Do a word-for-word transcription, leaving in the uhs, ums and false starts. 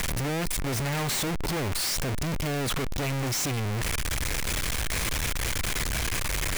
The Earth was now so close that details were plainly seen.